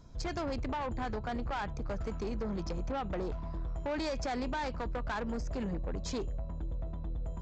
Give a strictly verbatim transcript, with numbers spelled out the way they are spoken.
उच्छेद होइतिबा उठा दोकानी को आर्थिक स्थिति दोहली जाइतिबा बेले ओडिए चलिबा एक प्रकार मुश्किल होई पड़िछि।